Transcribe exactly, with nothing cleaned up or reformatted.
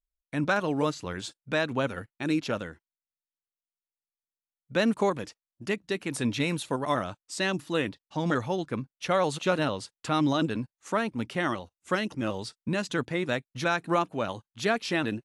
and battle rustlers, bad weather, and each other. Ben Corbett, Dick Dickinson, James Ferrara, Sam Flint, Homer Holcomb, Charles Juddels, Tom London, Frank McCarroll, Frank Mills, Nestor Pavek, Jack Rockwell, Jack Shannon,